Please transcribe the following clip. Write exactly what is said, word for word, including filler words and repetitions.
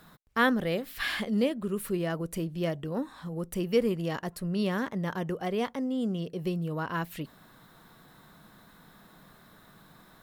AMREF nĩ ngurubu ya gũteithia andũ, gũteithĩrĩria atumia na andũ arĩa anini thĩinĩ wa Afrika.